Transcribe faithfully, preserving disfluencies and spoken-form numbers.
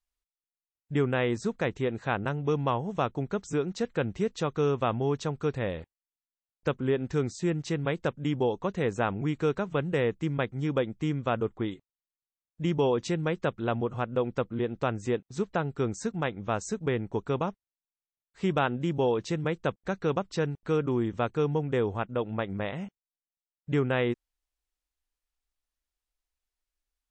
Điều này giúp cải thiện khả năng bơm máu và cung cấp dưỡng chất cần thiết cho cơ và mô trong cơ thể. Tập luyện thường xuyên trên máy tập đi bộ có thể giảm nguy cơ các vấn đề tim mạch như bệnh tim và đột quỵ. Đi bộ trên máy tập là một hoạt động tập luyện toàn diện, giúp tăng cường sức mạnh và sức bền của cơ bắp. Khi bạn đi bộ trên máy tập, các cơ bắp chân, cơ đùi và cơ mông đều hoạt động mạnh mẽ. Điều này